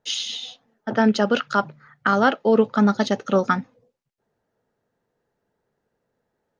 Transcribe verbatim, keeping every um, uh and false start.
адам жабыркап, алар ооруканага жаткырылган.